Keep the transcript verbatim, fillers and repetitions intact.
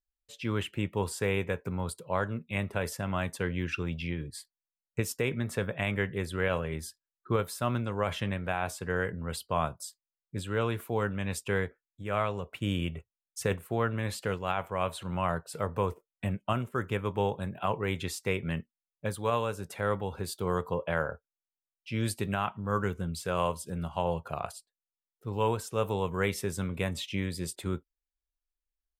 Jewish people say that the most ardent anti-Semites are usually Jews. His statements have angered Israelis, who have summoned the Russian ambassador in response. Israeli Foreign Minister Yair Lapid said Foreign Minister Lavrov's remarks are both an unforgivable and outrageous statement, as well as a terrible historical error. Jews did not murder themselves in the Holocaust. The lowest level of racism against Jews is to